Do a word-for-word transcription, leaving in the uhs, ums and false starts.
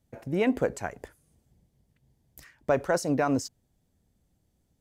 the input type. By pressing down the